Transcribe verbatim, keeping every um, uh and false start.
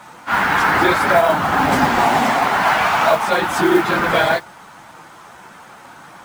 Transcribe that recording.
Just um, outside sewage in the back.